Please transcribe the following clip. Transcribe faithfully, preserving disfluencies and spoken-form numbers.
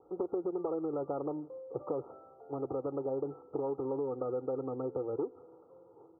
പ്രത്യേകിച്ചൊന്നും പറയുന്നില്ല, കാരണം ഓഫ് കോഴ്സ് മോൻ്റെ ബ്രദറിൻ്റെ ഗൈഡൻസ് ത്രൂ ഔട്ട് ഉള്ളത് കൊണ്ട് അതെന്തായാലും നന്നായിട്ട് വരും.